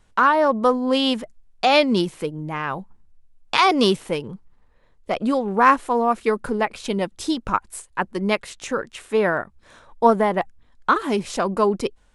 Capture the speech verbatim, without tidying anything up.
I'll believe anything now, anything, that you'll raffle off your collection of teapots at the next church fair, or that I shall go to